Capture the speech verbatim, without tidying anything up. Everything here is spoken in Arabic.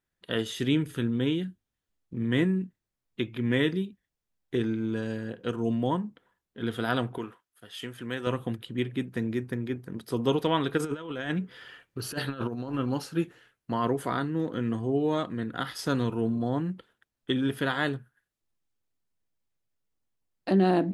عشرين في المية من إجمالي ال- الرمان اللي في العالم كله. فعشرين في المية ده رقم كبير جدا جدا جدا، بتصدره طبعا لكذا دولة يعني. بس احنا الرمان المصري معروف عنه ان هو من احسن الرمان اللي في العالم. انا